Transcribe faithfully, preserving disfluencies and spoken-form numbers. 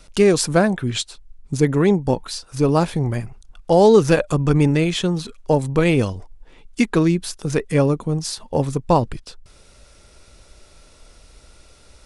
Chaos vanquished, the Green Box, the Laughing Man, all the abominations of Baal, eclipsed the eloquence of the pulpit.